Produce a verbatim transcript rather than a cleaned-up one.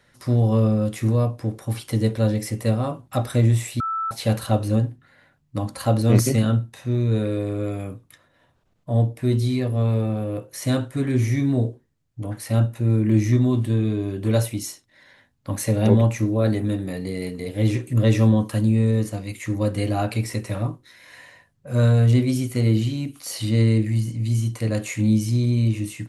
pour, euh, tu vois, pour profiter des plages, et cetera. Après, je suis parti à Trabzon. Donc, Trabzon, c'est Ok. un peu, euh, on peut dire, euh, c'est un peu le jumeau. Donc, c'est un peu le jumeau de, de la Suisse. Donc, c'est Ok. vraiment, tu vois, les mêmes, les, les régions, une région montagneuse avec, tu vois, des lacs, et cetera. Euh, j'ai visité l'Égypte, j'ai vi- visité la Tunisie, je suis